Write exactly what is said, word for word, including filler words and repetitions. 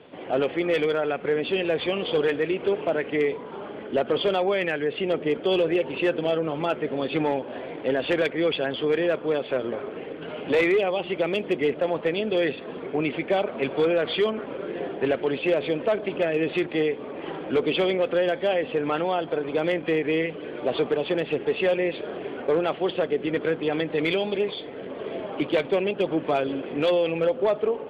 a los fines de lograr la prevención y la acción sobre el delito para que la persona buena, el vecino que todos los días quisiera tomar unos mates, como decimos en la selva criolla, en su vereda, pueda hacerlo. La idea básicamente que estamos teniendo es unificar el poder de acción de la Policía de Acción Táctica, es decir que lo que yo vengo a traer acá es el manual prácticamente de las operaciones especiales por una fuerza que tiene prácticamente mil hombres y que actualmente ocupa el nodo número cuatro